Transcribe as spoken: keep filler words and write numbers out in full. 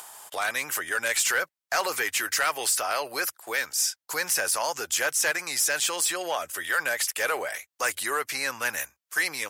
Planning for your next trip? Elevate your travel style with Quince. Quince has all the jet-setting essentials you'll want for your next getaway, like European linen, premium